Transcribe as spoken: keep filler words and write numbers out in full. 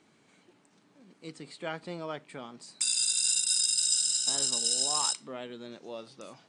It's extracting electrons. That is a lot brighter than it was, though.